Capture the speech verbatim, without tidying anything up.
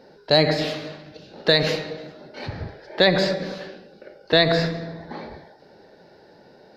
Thanks. Thanks. Thanks. Thanks.